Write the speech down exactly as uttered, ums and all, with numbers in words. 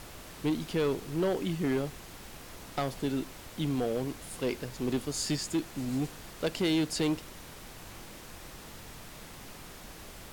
Men I kan jo, når I hører afsnittet i morgen fredag, som er det fra sidste uge, der kan I jo tænke,